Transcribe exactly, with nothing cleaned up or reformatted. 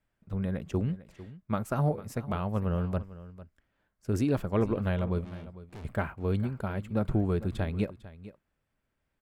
thông tin đại chúng, mạng xã hội, sách báo vân vân vân vân. Sở dĩ là phải có lập luận này là bởi vì kể cả với những cái chúng ta thu về từ trải nghiệm